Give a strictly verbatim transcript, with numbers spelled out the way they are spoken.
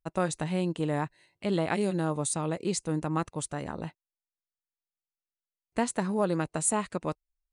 toista henkilöä, ellei ajoneuvossa ole istuinta matkustajalle. Tästä huolimatta sähköpot